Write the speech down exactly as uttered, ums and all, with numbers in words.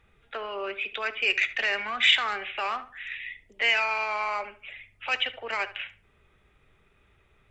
situație extremă șansa de a face curat